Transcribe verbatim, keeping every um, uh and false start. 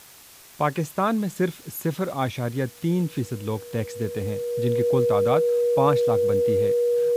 पाकिस्तान में सिर्फ सिफर आशारिया तीन फीसद लोग टैक्स देते हैं, जिनकी कुल तादाद पाँच लाख बनती है।